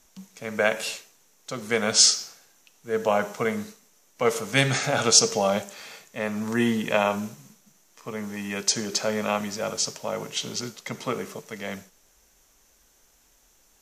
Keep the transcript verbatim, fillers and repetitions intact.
came back, took Venice, thereby putting both of them out of supply, and re um, putting the uh, two Italian armies out of supply, which is it completely flipped the game.